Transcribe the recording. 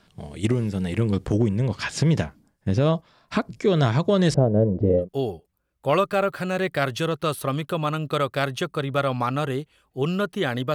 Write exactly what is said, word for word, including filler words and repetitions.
어, 이론서나 이런 걸 보고 있는 것 같습니다. 그래서 학교나 학원에서는 이제 ଓ କଳକାରଖାନାରେ କାର୍ଯ୍ୟରତ ଶ୍ରମିକମାନଙ୍କର କାର୍ଯ୍ୟ କରିବାର ମାନରେ ଉନ୍ନତି ଆଣିବା